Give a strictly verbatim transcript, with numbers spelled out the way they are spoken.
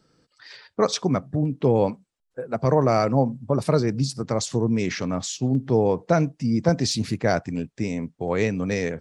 Però siccome appunto la parola, no, un po' la frase digital transformation ha assunto tanti, tanti significati nel tempo e non è